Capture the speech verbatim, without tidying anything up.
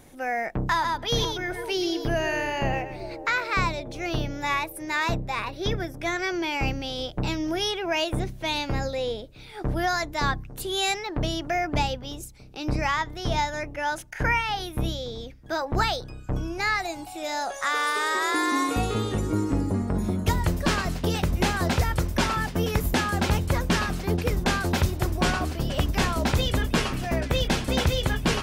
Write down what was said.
fever, a beaver fever. I had a dream last night that he was gonna marry me and we'd raise a family. We'll adopt ten beaver babies and drive the other girls crazy. But wait, not until I...